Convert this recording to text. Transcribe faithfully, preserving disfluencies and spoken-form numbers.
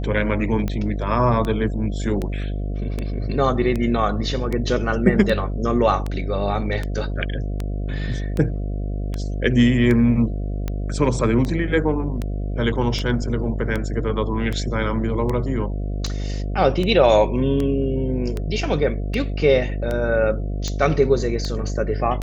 teorema di continuità delle funzioni. No, direi di no, diciamo che giornalmente no, non lo applico, ammetto. E di, sono state utili le, con, le conoscenze e le competenze che ti ha dato l'università in ambito lavorativo? Allora, ti dirò, mh, diciamo che più che eh, tante cose che sono state fatte,